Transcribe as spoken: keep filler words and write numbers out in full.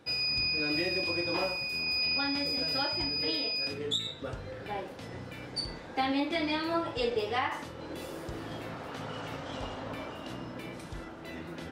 El ambiente un poquito más. Cuando el sensor se enfríe. Vale. También tenemos el de gas.